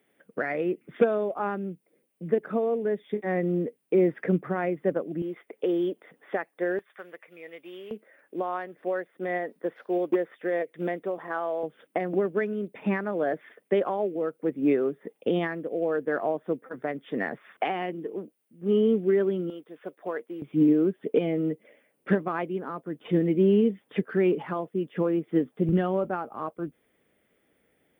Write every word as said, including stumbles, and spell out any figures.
right? So um, the coalition is comprised of at least eight sectors from the community: law enforcement, the school district, mental health, and we're bringing panelists. They all work with youth and or they're also preventionists. And we really need to support these youth in providing opportunities to create healthy choices, to know about opportunities